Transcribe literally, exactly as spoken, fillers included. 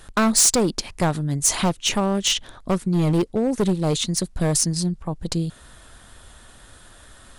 Our state governments have charge of nearly all the relations of persons and property.